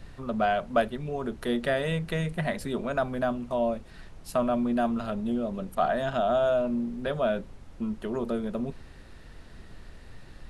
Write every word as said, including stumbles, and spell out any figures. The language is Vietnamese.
là bà bà chỉ mua được cái cái cái cái hạn sử dụng cái năm mươi năm thôi. Sau năm mươi năm là hình như là mình phải hả, nếu mà chủ đầu tư người ta muốn